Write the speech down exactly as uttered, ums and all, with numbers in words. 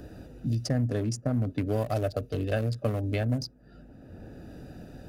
Dicha entrevista motivó a las autoridades colombianas